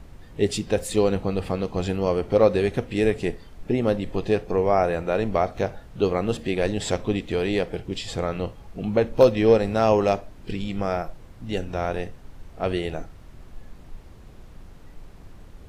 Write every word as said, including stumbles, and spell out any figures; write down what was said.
eccitazione quando fanno cose nuove, però deve capire che prima di poter provare ad andare in barca dovranno spiegargli un sacco di teoria, per cui ci saranno un bel po' di ore in aula prima di andare a vela.